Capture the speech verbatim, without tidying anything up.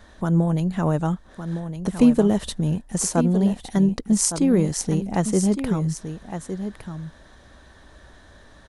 One morning, however, One morning, the however, fever left me as suddenly left and me as mysteriously, and as, it mysteriously as it had come.